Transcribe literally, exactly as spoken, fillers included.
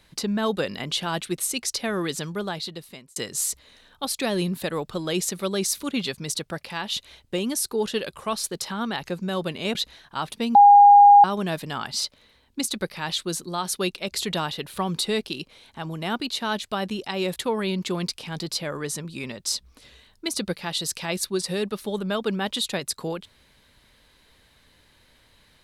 to Melbourne and charged with six terrorism-related offences. Australian Federal Police have released footage of Mister Prakash being escorted across the tarmac of Melbourne Airport after being Darwin overnight. Mister Prakash was last week extradited from Turkey and will now be charged by the A F Torian Joint Counter-Terrorism Unit. Mister Prakash's case was heard before the Melbourne Magistrates Court